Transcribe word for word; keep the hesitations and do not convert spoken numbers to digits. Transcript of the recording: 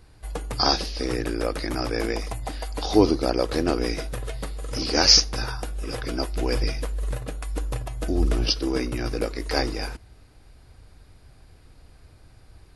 Hace lo que no debe, juzga lo que no ve y gasta lo que no puede. Uno es dueño de lo que calla.